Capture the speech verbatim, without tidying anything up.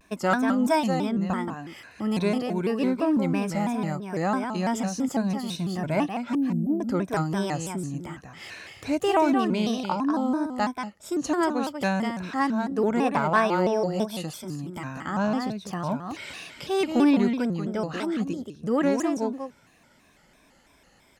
정자 있는 방. 오늘은 오육일공님의 사연이었고요. 이어서 신청해주신 노래 한돌덩이였습니다. 테디로님이 어머 나 신청하고 싶던 한 노래 나와요 해주셨습니다. 아 좋죠. 케이 공일육구님도 한 노래 선곡